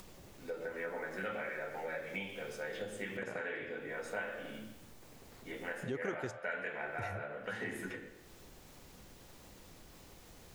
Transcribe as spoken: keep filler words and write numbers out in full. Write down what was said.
lo terminó convenciendo para que la ponga de ministra. O sea, ella siempre sale victoriosa y, y es una señora bastante malada, me parece.